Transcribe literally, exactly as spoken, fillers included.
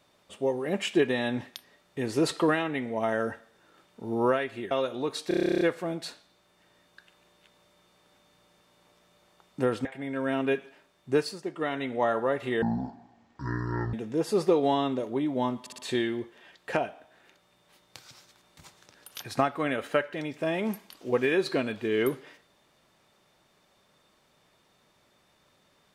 What we're interested in is this grounding wire right here. While it looks different, there's necking around it. This is the grounding wire right here. And this is the one that we want to cut. It's not going to affect anything. What it is going to do